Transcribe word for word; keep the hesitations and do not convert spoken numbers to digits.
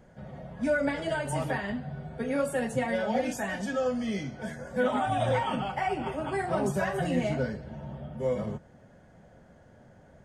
You're a Man United Money. fan, but you're also a Thierry yeah, Henry fan. Why are you snitching on me? hey, hey, we're amongst family here. Today, but,